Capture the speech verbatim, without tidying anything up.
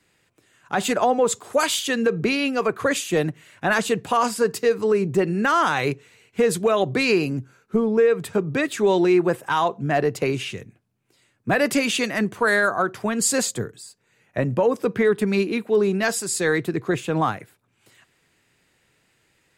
I should almost question the being of a Christian, and I should positively deny his well-being who lived habitually without meditation. Meditation and prayer are twin sisters, and both appear to me equally necessary to the Christian life.